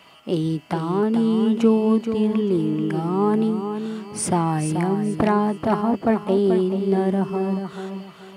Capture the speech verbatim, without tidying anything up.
एतानि ज्योतिर्लिङ्गानि सायं प्रातः पठेत् नरः